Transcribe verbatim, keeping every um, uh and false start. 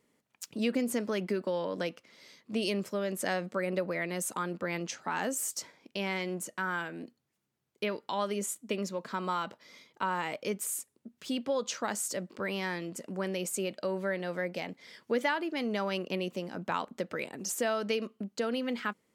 you can simply Google like the influence of brand awareness on brand trust, and um, it, all these things will come up. Uh, it's people trust a brand when they see it over and over again without even knowing anything about the brand. So they don't even have